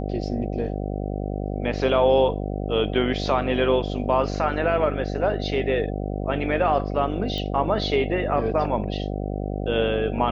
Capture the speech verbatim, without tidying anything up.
Kesinlikle. Mesela o e, dövüş sahneleri olsun. Bazı sahneler var mesela şeyde animede atlanmış ama şeyde Evet. atlanmamış. E,